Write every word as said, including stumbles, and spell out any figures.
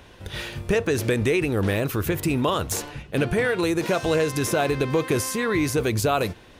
Pip has been dating her man for fifteen months, and apparently the couple has decided to book a series of exotic